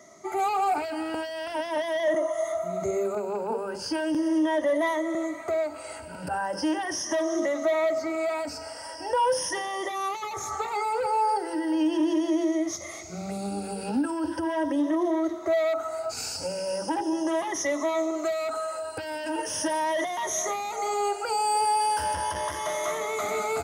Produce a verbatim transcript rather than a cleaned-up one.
Devotion adelante, vayas donde vayas, no serás feliz. Minuto a minuto, segundo a segundo, pensarás en